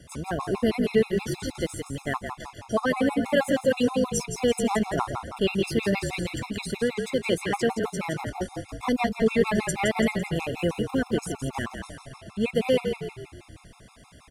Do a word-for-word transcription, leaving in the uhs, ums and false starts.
의회를 수습했습니다. 법안은 테러사적인 식수의 제한과 개인이 출근할 수 있는 종기수를 수습해서 조정한 한탄 보류하지 않은 의회 내용이 포함되어 있습니다. 이에 대해